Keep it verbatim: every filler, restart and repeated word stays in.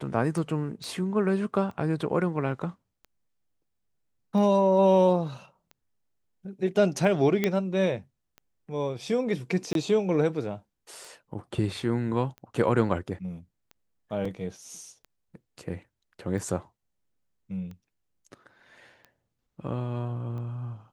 좀 난이도 좀 쉬운 걸로 해줄까? 아니면 좀 어려운 걸로 할까? 어, 일단 잘 모르긴 한데, 뭐, 쉬운 게 좋겠지. 쉬운 걸로 해보자. 오케이, 쉬운 거. 오케이, 어려운 거 할게. 음, 알겠어. 오케이, 정했어. 음, 어,